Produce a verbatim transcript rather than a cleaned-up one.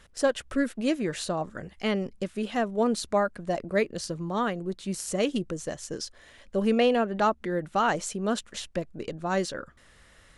Such proof give your sovereign, and if he have one spark of that greatness of mind which you say he possesses, though he may not adopt your advice, he must respect the adviser.